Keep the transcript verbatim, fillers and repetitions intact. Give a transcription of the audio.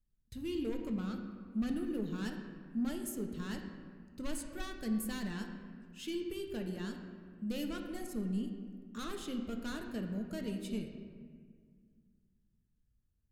પૃથ્વીલોકમાં મનુલુહાર, મય સુથાર, ત્વષ્ટ્રા કંસારા, શિલ્પી કડિયા, દેવજ્ઞ સોની આ શિલ્પકાર કર્મો કરે છે.